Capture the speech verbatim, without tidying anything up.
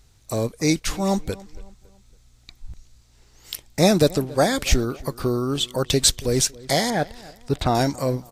of a trumpet, and that the rapture occurs or takes place at the time of